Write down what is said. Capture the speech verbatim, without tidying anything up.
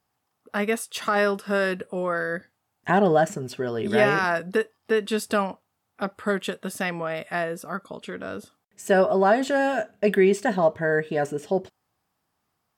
I guess, childhood or adolescence, really, right? Yeah, that that just don't approach it the same way as our culture does. So Elijah agrees to help her. He has this whole